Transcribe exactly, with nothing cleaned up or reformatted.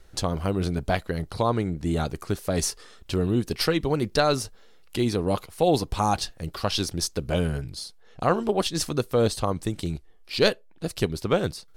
time Homer is in the background climbing the uh, the cliff face to remove the tree, but when he does, Geezer Rock falls apart and crushes Mister Burns. I remember watching this for the first time thinking, shit, they've killed Mister Burns.